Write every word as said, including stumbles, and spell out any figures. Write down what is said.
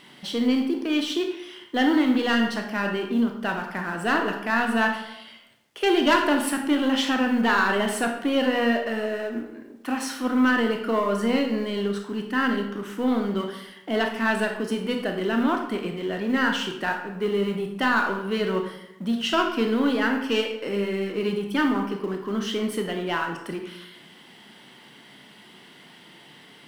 Ascendenti Pesci, la luna in Bilancia cade in ottava casa, la casa che è legata al saper lasciare andare, al saper eh, trasformare le cose nell'oscurità, nel profondo. È la casa cosiddetta della morte e della rinascita, dell'eredità, ovvero di ciò che noi anche eh, ereditiamo anche come conoscenze dagli altri.